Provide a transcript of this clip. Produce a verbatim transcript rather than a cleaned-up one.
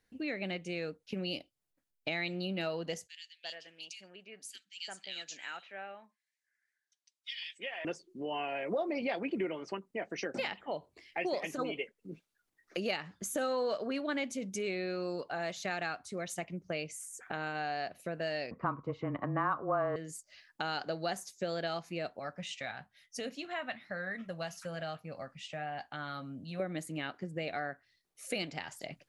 we were going to do, can we, Aaron, you know this better than, better than me. Can we do something, something as an outro? Yeah, this one. Well, maybe, yeah, we can do it on this one. Yeah, for sure. Yeah, cool. I cool. just, I just so, need it. Yeah. So we wanted to do a shout out to our second place uh, for the competition, and that was uh, the West Philadelphia Orchestra. So if you haven't heard the West Philadelphia Orchestra, um, you are missing out because they are fantastic.